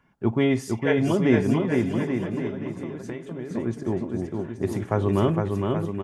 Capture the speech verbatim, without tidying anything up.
Eu conheci, eu conheci, mandei, mandei, mandei, mandei, esse que faz o Nando, faz o Nando.